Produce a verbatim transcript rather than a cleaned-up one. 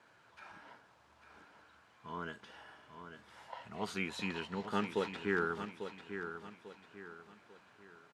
on it, on it. And also you see there's no conflict here, conflict here, conflict here, conflict here.